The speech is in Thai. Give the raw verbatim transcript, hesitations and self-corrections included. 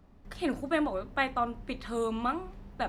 เห็นครูเปงบอกว่าไปตอนปิดเทอมมั้งแบบ